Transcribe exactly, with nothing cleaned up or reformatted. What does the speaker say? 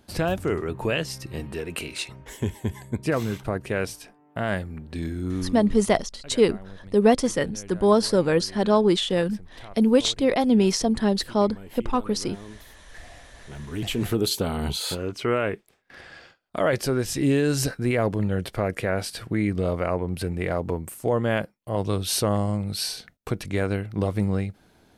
It's time for a request and dedication. The Album News Podcast. I'm due. This man possessed, too, the reticence the Bolsovers had always shown, and which their enemies sometimes called hypocrisy. I'm reaching for the stars. That's right. All right, so this is the Album Nerds Podcast. We love albums in the album format, all those songs put together lovingly.